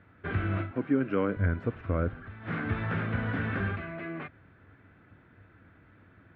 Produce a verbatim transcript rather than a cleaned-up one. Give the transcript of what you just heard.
Hope you enjoy and subscribe.